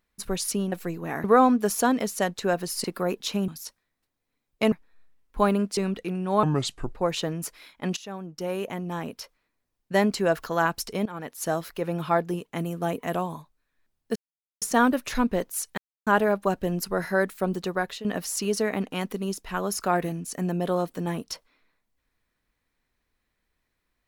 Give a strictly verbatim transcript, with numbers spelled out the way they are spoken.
were seen everywhere. In Rome, the sun is said to have assumed great changes, in pointing to enormous proportions and shone day and night, then to have collapsed in on itself, giving hardly any light at all. The sound of trumpets and the clatter of weapons were heard from the direction of Caesar and Antony's palace gardens in the middle of the night.